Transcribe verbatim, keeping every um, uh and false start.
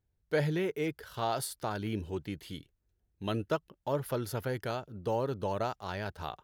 پہلے ایک خاص تعلیم ہوتی تھی، منطق اور فلسفہ کا دور دورہ آیا تھا۔